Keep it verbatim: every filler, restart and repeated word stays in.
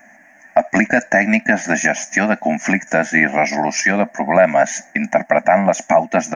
Aplica tècniques de gestió de conflictes i resolució de problemes, interpretant les pautes